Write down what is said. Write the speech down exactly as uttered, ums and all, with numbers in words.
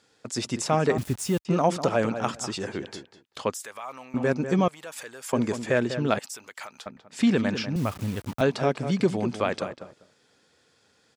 hat sich die Zahl der Infizierten auf dreiundachtzig erhöht. Trotz der Warnungen werden immer wieder Fälle von gefährlichem Leichtsinn bekannt. Viele Menschen machen in ihrem Alltag wie gewohnt weiter.